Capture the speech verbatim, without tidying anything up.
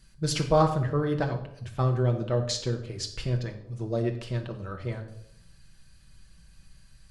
Mister Boffin hurried out and found her on the dark staircase, panting, with a lighted candle in her hand.